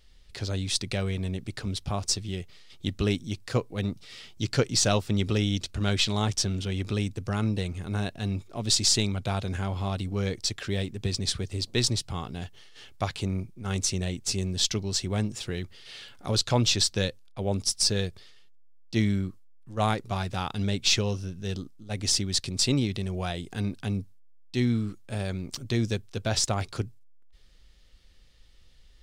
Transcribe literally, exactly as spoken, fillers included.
because I used to go in and it becomes part of you. You bleed, you cut when you cut yourself and you bleed promotional items, or you bleed the branding. And I, and obviously seeing my dad and how hard he worked to create the business with his business partner back in nineteen eighty and the struggles he went through, I was conscious that I wanted to do right by that and make sure that the legacy was continued in a way, and and do um, do the the best I could